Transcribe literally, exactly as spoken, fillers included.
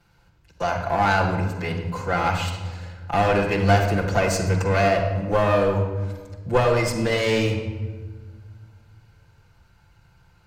Like, I would have been crushed. I would have been left in a place of regret. Woe, woe is me.